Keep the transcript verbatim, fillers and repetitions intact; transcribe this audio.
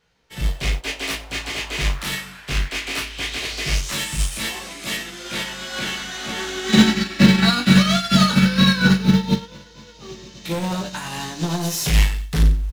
Girl, I must